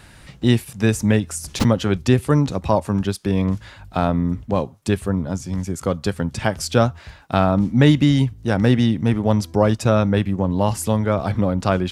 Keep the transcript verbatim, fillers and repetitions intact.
If this makes too much of a difference, apart from just being, um, well, different, as you can see, it's got different texture. Um, maybe, yeah, maybe maybe one's brighter, maybe one lasts longer. I'm not entirely